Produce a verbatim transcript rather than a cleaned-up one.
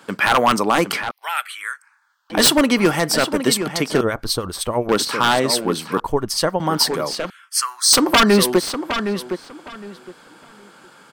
and Padawans alike. Rob here. I just want to give you a heads up that this particular episode of Star Wars Ties was recorded several months ago. So some of our news bits, some of our news bits, some of our news bits.